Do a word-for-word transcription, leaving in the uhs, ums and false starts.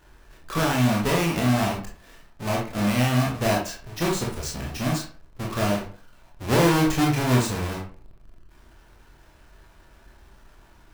crying day and night, like a man that Josephus mentions, who cried, "Woe to Jerusalem!"